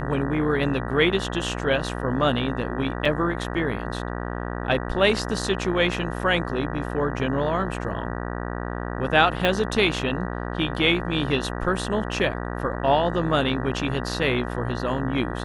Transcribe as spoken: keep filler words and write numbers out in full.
when we were in the greatest distress for money that we ever experienced. I placed the situation frankly before General Armstrong. Without hesitation, he gave me his personal check for all the money which he had saved for his own use.